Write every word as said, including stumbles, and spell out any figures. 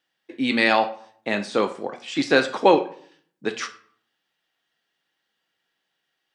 email, and so forth. She says, quote, the tr